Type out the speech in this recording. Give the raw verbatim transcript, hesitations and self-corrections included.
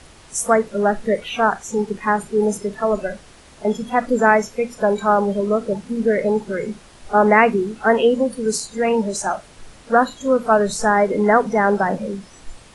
The slight electric shock seemed to pass through Mister Tulliver, and he kept his eyes fixed on Tom with a look of eager inquiry, while Maggie, unable to restrain herself, rushed to her father's side and knelt down by him.